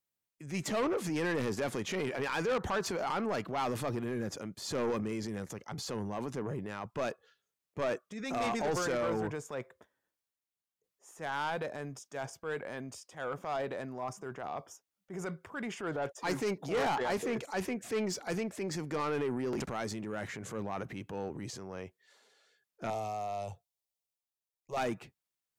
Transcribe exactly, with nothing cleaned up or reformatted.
the tone of the internet has definitely changed. I mean, I, there are parts of it I'm like, wow, the fucking internet's um, so amazing. And it's like, I'm so in love with it right now. But, but do you think maybe uh, the also, Bernie Bros are just like sad and desperate and terrified and lost their jobs? Because I'm pretty sure that's. I think, yeah, I think, I think things, I think things have gone in a really surprising direction for a lot of people recently. Uh, like,